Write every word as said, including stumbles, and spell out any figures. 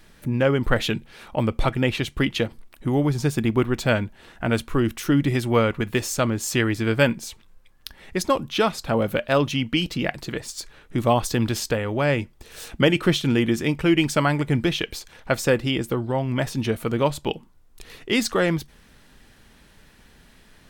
no impression on the pugnacious preacher, who always insisted he would return, and has proved true to his word with this summer's series of events. It's not just, however, L G B T activists who've asked him to stay away. Many Christian leaders, including some Anglican bishops, have said he is the wrong messenger for the gospel. Is Graham's